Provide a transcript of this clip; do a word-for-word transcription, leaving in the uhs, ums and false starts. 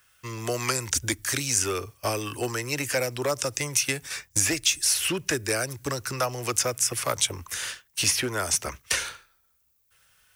moment de criză al omenirii care a durat, atenție, zeci, sute de ani până când am învățat să facem chestiunea asta.